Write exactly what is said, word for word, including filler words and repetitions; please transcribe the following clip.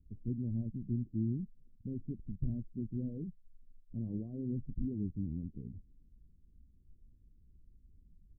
The signal hasn't been seen. No ships have passed this way, and our wireless appeal isn't answered.